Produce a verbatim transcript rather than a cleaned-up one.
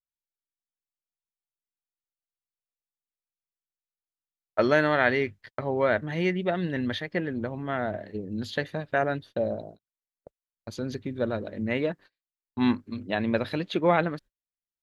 الله ينور عليك. هو ما هي دي بقى من المشاكل اللي هم الناس شايفاها فعلا في اساسنز كريد فالهالا، ان هي م- يعني ما دخلتش جوه عالم